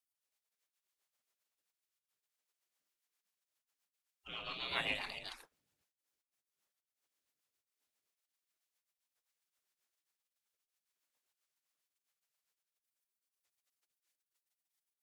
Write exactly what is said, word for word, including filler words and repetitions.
Oh, iya, iya.